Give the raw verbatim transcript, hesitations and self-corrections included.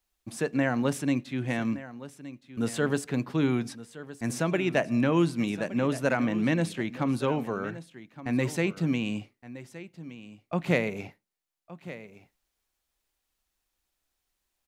I'm sitting there, I'm listening to him, the service concludes, and somebody that knows me, that knows that I'm in ministry, comes over, and they say to me, okay, okay,